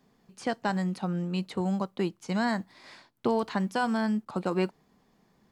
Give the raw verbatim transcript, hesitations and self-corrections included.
위치였다는 점이 좋은 것도 있지만 또 단점은 거기가 외국